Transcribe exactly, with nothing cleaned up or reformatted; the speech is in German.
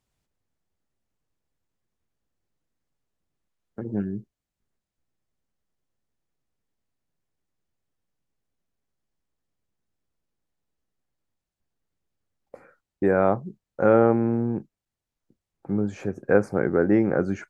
Mhm. Ja, ähm, muss ich jetzt erstmal überlegen. Also ich